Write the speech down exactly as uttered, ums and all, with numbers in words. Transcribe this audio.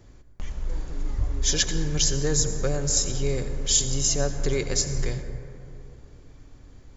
Шишкин Mercedes Benz E шестьдесят три эс эн гэ.